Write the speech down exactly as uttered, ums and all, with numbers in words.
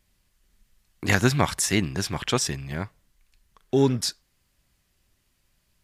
Ja, das macht Sinn, das macht schon Sinn, ja. Und